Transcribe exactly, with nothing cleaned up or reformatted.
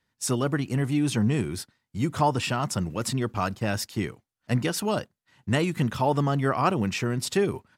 Celebrity interviews or news, you call the shots on what's in your podcast queue. And guess what? Now you can call them on your auto insurance too